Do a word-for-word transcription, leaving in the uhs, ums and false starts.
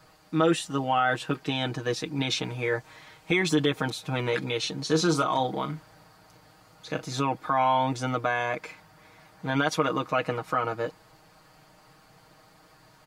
most of the wires hooked into this ignition here. Here's the difference between the ignitions. This is the old one. It's got these little prongs in the back, and then that's what it looked like in the front of it.